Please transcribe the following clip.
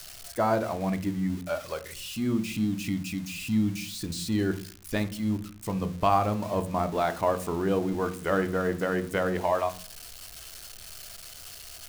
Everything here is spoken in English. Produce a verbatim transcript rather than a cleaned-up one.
God, I want to give you a, like a huge, huge, huge, huge, huge, sincere thank you from the bottom of my black heart. For real, we worked very, very, very, very hard on